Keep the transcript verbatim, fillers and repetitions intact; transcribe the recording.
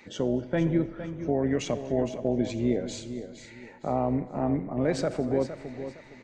So thank you for your support all these years. Um, um, unless I forgot